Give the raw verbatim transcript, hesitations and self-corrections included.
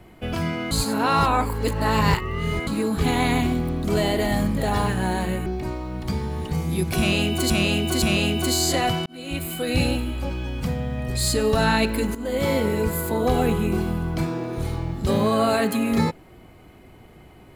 Start with that, you hang, bled and died. You came to, came to, came to set me free, so I could live for you, Lord. You